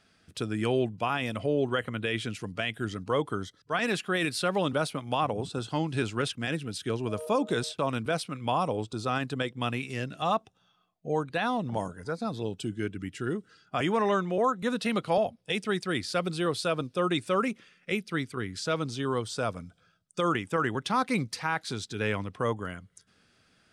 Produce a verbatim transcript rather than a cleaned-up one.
to the old buy and hold recommendations from bankers and brokers. Brian has created several investment models, has honed his risk management skills with a focus on investment models designed to make money in up or down markets. That sounds a little too good to be true. Uh, you want to learn more? Give the team a call. eight three three, seven oh seven, three oh three oh, eight three three, seven oh seven, three oh three oh. We're talking taxes today on the program.